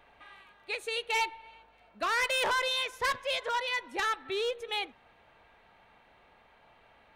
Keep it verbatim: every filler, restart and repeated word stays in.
किसी के गाड़ी हो रही है, सब चीज हो रही है, जहां बीच में